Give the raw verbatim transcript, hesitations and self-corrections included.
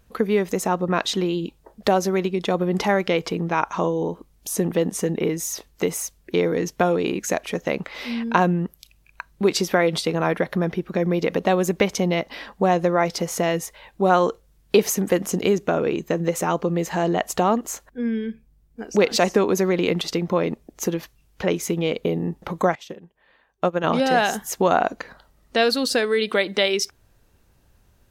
review of this album actually does a really good job of interrogating that whole Saint Vincent is this era's Bowie, et cetera thing, mm. um, which is very interesting, and I would recommend people go and read it. But there was a bit in it where the writer says, well, if Saint Vincent is Bowie, then this album is her Let's Dance, mm. which nice. I thought was a really interesting point, sort of placing it in progression of an artist's yeah. work. There was also a really great Dazed